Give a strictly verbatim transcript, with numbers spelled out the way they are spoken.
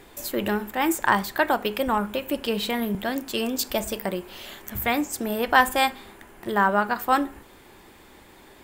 इस वीडियो में फ्रेंड्स आज का टॉपिक है नोटिफिकेशन रिंगटोन चेंज कैसे करें। तो फ्रेंड्स मेरे पास है लावा का फ़ोन,